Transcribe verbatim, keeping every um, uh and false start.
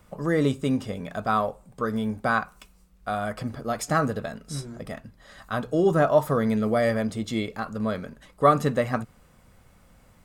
really thinking about bringing back uh, comp- like standard events mm. again. And all they're offering in the way of M T G at the moment, granted they have